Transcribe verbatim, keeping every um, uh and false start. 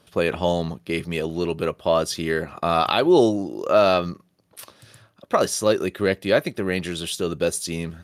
play at home gave me a little bit of pause here. Uh, I will um, I'll probably slightly correct you. I think the Rangers are still the best team